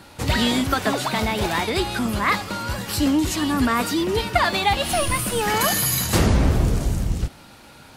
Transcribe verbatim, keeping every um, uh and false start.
言うこと聞かない悪い子は禁書の魔人に食べられちゃいますよ。